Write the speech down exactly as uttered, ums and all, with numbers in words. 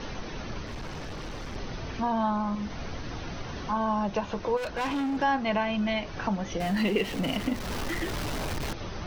ああ、ああ、じゃあそこら辺が狙い目かもしれないですね。